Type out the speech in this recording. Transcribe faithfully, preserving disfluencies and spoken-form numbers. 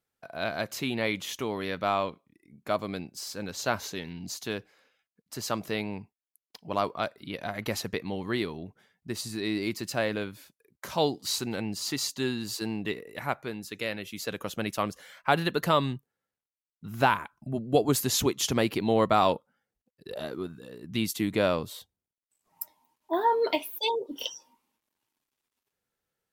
a, a teenage story about governments and assassins to to something, well, I, I, yeah, I guess a bit more real. This is it's a tale of cults and, and sisters, and it happens again, as you said, across many times. How did it become that? What was the switch to make it more about uh, these two girls? Um, I think